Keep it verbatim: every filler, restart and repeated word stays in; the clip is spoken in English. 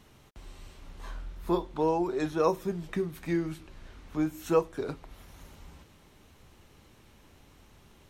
Football is often confused with soccer.